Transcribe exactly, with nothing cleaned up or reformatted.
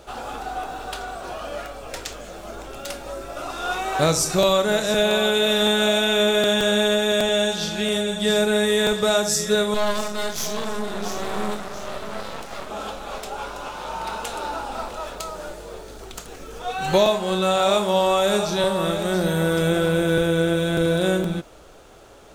از کار عشق این گره بسته وا نشد، با علمای جمع